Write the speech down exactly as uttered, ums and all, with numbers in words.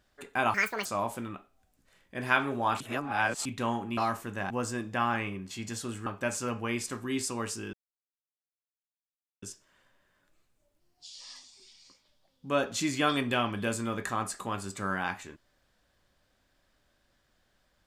at a hospital myself and and having to watch him as you don't need her for that. Wasn't dying. She just was drunk. That's a waste of resources. But she's young and dumb and doesn't know the consequences to her actions.